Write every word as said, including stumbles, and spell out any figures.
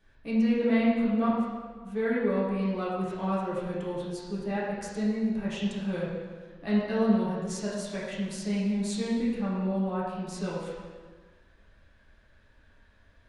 Indeed, a man could not very well be in love with either of her daughters without extending the passion to her, and Eleanor had the satisfaction of seeing him soon become more like himself.